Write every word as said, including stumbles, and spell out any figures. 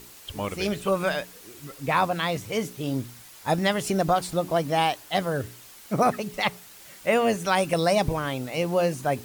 seems to have galvanized his team. I've never seen the Bucks look like that ever. Like that. It was like a layup line. It was like